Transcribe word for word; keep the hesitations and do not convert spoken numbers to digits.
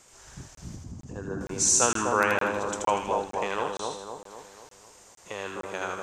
And then the Sun brand twelve volt panels. And we have